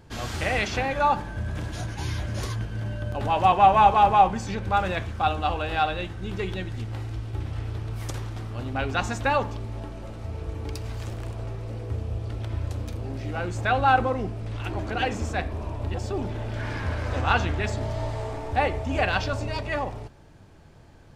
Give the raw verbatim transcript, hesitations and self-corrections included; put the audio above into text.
Ok, chega! Oh, wow, wow, wow, wow, wow, wow, myslím, že tu máme nejakých pánov na holenie, ale nikde ich nevidím. Oni majú zase stealth. Používajú stealth armoru, ako Crysise. Kde sú? To vážne, kde sú? Hej, Tiger, našiel si nejakého?